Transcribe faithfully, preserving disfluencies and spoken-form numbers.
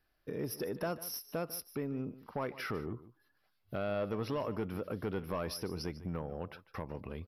It's, that's that's been quite true. Uh, there was a lot of good uh, good advice that was ignored, probably.